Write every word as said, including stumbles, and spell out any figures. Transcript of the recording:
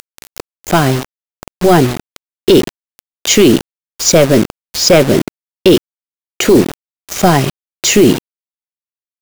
five, one, eight, three, seven, seven, eight, two, five, three.